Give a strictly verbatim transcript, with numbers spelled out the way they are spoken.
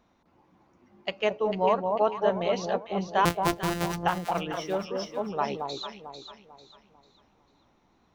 Aquest humor pot de més apuntar tant religiosos com laics.